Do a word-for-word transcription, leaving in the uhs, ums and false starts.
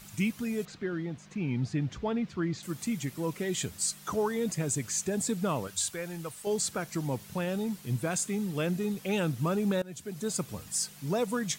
Deeply experienced teams in twenty-three strategic locations. Corient has extensive knowledge spanning the full spectrum of planning, investing, lending, and money management disciplines. Leverage